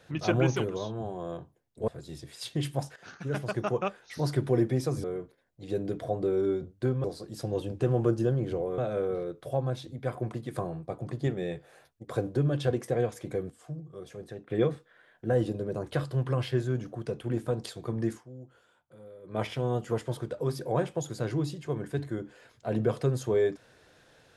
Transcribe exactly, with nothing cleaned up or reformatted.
À Mitchell moins blessé que en plus. vraiment. euh, Ouais, vas-y, c'est fini. Je pense, là, je pense que pour, je pense que pour les Pacers, euh, ils viennent de prendre euh, deux matchs. Ils sont dans une tellement bonne dynamique. Genre, euh, euh, trois matchs hyper compliqués. Enfin, pas compliqués, mais ils prennent deux matchs à l'extérieur, ce qui est quand même fou euh, sur une série de playoffs. Là, ils viennent de mettre un carton plein chez eux. Du coup, t'as tous les fans qui sont comme des fous. euh, machin. Tu vois, je pense que t'as aussi. En vrai, je pense que ça joue aussi, tu vois, mais le fait que Haliburton soit